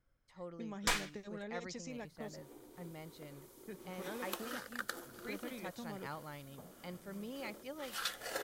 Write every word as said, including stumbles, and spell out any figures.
totally Imagínate, agree with everything that you said and mentioned. And I think you briefly touched on outlining. And for me, I feel like